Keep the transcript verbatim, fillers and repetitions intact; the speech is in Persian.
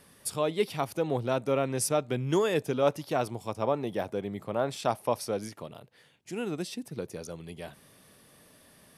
تا یک هفته مهلت دارن نسبت به نوع اطلاعاتی که از مخاطبان نگهداری میکنن شفاف سازی کنن. جون داداش چه اطلاعاتی از همون نگه؟